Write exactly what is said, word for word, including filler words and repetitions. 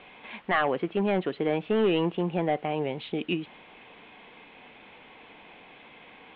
那我是今天的主持人星云，今天的单元是预